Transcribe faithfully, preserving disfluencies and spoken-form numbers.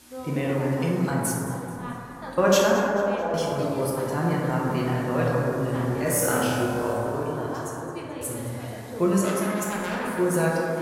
Die Meldungen im Einzelnen. Deutschland, Frankreich und Großbritannien haben den erneut erhobenen U S-Anspruch auf Bruttoinlandsprodukt. Bundesaußenminister Fuhr sagt,